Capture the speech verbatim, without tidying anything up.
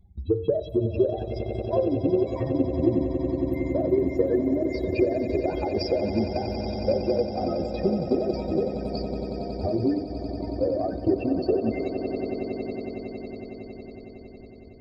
To test and jazz, all you do is have it free. Friday and Saturday nights, jazz to the hottest sound in town. That's all on our two best rooms. Hungry? Well, our kitchen is open.